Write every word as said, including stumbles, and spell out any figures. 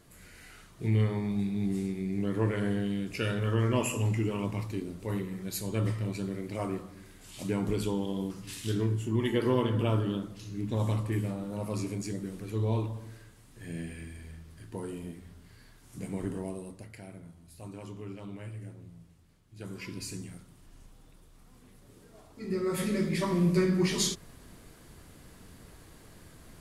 un, un, errore, cioè un errore nostro non chiudere la partita. Poi nel secondo tempo appena siamo rientrati abbiamo preso sull'unico errore in pratica di tutta la partita, nella fase difensiva abbiamo preso gol e, e poi abbiamo riprovato ad attaccare, stante la superiorità numerica non siamo riusciti a segnare. Quindi alla fine diciamo un tempo ciascuno.